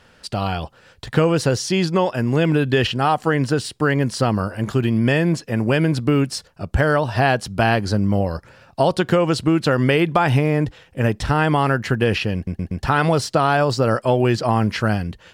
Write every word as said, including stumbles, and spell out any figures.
style. Tecovas has seasonal and limited edition offerings this spring and summer, including men's and women's boots, apparel, hats, bags, and more. All Tecovas boots are made by hand in a time-honored tradition, timeless styles that are always on trend.